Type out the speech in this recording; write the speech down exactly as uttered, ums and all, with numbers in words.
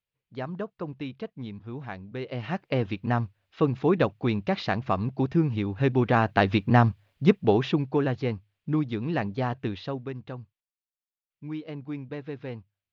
Giám đốc công ty trách nhiệm hữu hạn bê e hát e Việt Nam, phân phối độc quyền các sản phẩm của thương hiệu Hebora tại Việt Nam, giúp bổ sung collagen, nuôi dưỡng làn da từ sâu bên trong. Nguyen Nguyen bê vê vê en,